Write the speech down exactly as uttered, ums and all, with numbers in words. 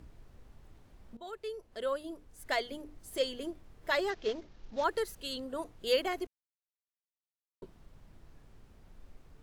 boating, rowing, sculling, sailing, kayaking, water skiing ను ఏడాది